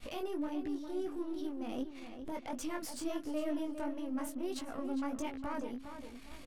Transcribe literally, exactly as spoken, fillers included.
If anyone be he whom he may, that attempts to take Leoline from me must reach her over my dead body.